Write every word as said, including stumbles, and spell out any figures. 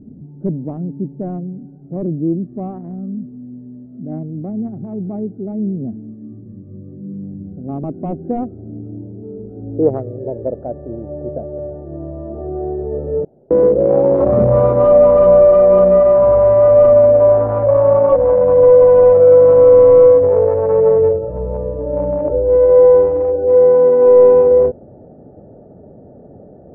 kebangkitan, perjumpaan, dan banyak hal baik lainnya. Selamat Paskah, Tuhan memberkati kita semua.